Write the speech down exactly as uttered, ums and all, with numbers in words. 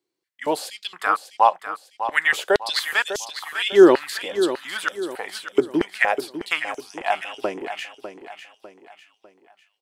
You will see them down below. When your script is finished, create your own skin user interface with Blue Cat's K U M language.